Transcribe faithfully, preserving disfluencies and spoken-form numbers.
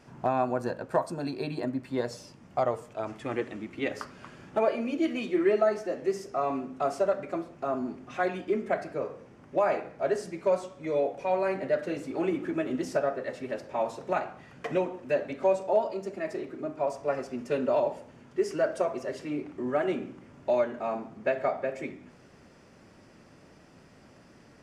um, what's that, approximately eighty megabits per second out of um, two hundred megabits per second. Now, but immediately you realize that this um, uh, setup becomes um, highly impractical. Why? Uh, this is because your power line adapter is the only equipment in this setup that actually has power supply. Note that because all interconnected equipment power supply has been turned off, this laptop is actually running on um, backup battery.